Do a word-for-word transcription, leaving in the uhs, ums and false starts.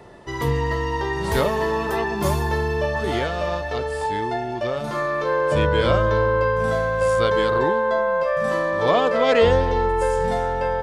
Все равно я отсюда тебя заберу во дворец.